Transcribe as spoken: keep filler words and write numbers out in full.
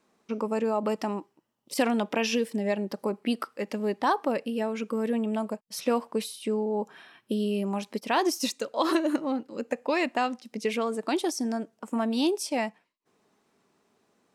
Говорю об этом, все равно прожив, наверное, такой пик этого этапа, и я уже говорю немного с легкостью и, может быть, радостью, что он, он, вот такой этап типа тяжело закончился, но в моменте